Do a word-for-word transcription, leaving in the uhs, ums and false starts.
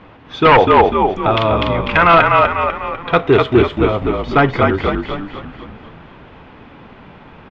So, uh, you cannot cut this with uh, side cutters.